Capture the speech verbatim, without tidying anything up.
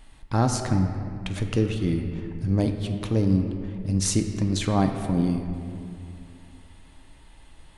Ask Him to forgive you and make you clean and set things right for you.